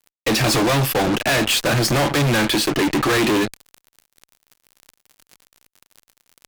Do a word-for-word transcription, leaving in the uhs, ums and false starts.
It has a well-formed edge that has not been noticeably degraded.